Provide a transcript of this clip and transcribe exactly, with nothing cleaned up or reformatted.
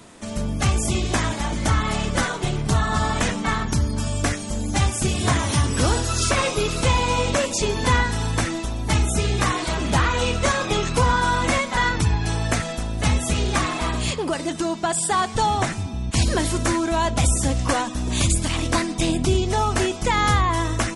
Guarda il tuo passato, ma il futuro adesso è qua, straripante di novità.